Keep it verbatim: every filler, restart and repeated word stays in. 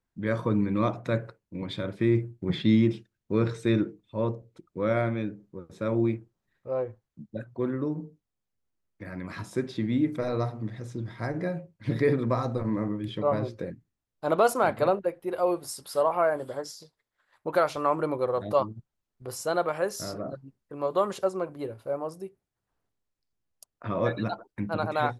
بياخد من وقتك ومش عارف ايه، وشيل واغسل حط واعمل وسوي. ايوه. ده كله يعني ما حسيتش بيه فعلا، الواحد ما بيحسش بحاجة غير بعد ما بيشوفهاش فاهم. تاني. انا بسمع الكلام ده كتير قوي، بس بصراحة يعني بحس، ممكن عشان عمري ما جربتها، يعني بس انا بحس لا لا، ان الموضوع مش ازمة كبيرة، فاهم قصدي؟ يعني هقول لا، انت انا انا بتحس.